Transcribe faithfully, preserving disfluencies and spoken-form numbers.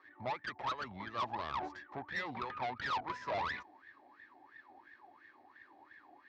Mark the color you love last. Prepare your culture with solid.